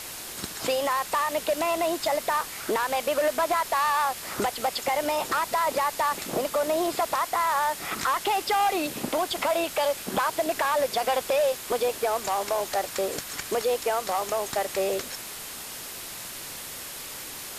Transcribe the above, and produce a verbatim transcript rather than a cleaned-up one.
सीना तान के मैं नहीं चलता, ना मैं बिगुल बजाता, बच बच कर मैं आता जाता, इनको नहीं सताता। आंखें चौड़ी पूंछ खड़ी कर दांत निकाल झगड़ते, मुझे क्यों भौं भौं करते, मुझे क्यों भौं भौं करते।